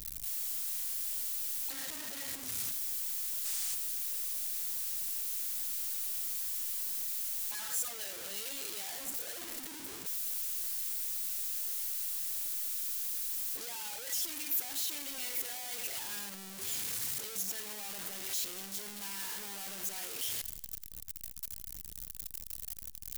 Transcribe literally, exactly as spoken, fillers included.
Absolutely, yes. Yeah, which can be frustrating. I feel like um, there's been a lot of like change in that, and a lot of like